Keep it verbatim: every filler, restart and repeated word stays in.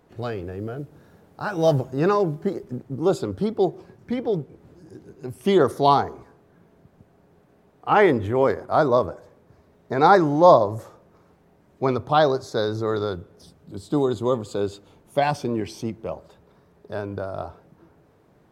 plain, amen? I love, you know, pe- listen, people, people fear flying. I enjoy it. I love it. And I love when the pilot says, or the, the stewardess, whoever says, fasten your seatbelt. And uh,